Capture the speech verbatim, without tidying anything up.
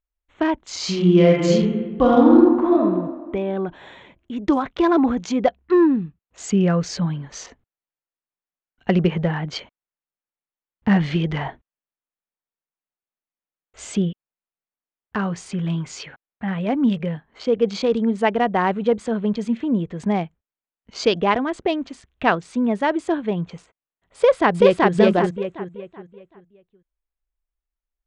fatia de pão com Nutella e dou aquela mordida. Hum. Se aos sonhos, a liberdade, a vida. Se ao silêncio. Ai, amiga, chega de cheirinho desagradável de absorventes infinitos, né? Chegaram as pentes, calcinhas absorventes. Você sabia, sabia que usando as...